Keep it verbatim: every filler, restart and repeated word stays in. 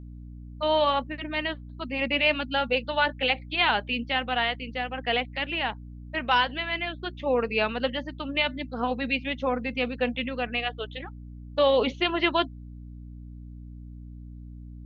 तो अ, फिर मैंने उसको धीरे धीरे मतलब एक दो बार कलेक्ट किया, तीन चार बार आया, तीन चार बार कलेक्ट कर लिया। फिर बाद में मैंने उसको छोड़ दिया, मतलब जैसे तुमने अपनी हॉबी बीच में छोड़ दी थी, अभी कंटिन्यू करने का सोच रहे हो, तो इससे मुझे बहुत